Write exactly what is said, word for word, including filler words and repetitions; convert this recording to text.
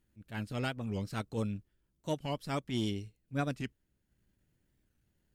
การสลาดบังหลวงสากลครบรอบยี่สิบปีเมื่อวันที่